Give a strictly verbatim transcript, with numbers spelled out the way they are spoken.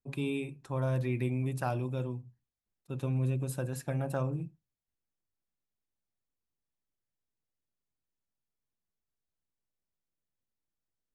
कि थोड़ा रीडिंग भी चालू करूँ, तो तुम मुझे कुछ सजेस्ट करना चाहोगी?